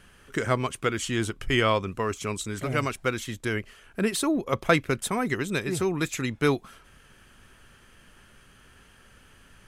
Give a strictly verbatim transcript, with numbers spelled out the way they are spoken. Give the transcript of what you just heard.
Look at how much better she is at P R than Boris Johnson is. Look yeah. how much better she's doing. And it's all a paper tiger, isn't it? It's yeah. all literally built...